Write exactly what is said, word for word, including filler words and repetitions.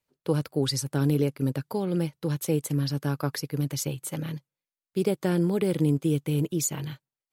tuhatkuusisataaneljäkymmentäkolme - tuhatseitsemänsataakaksikymmentäseitsemän, pidetään modernin tieteen isänä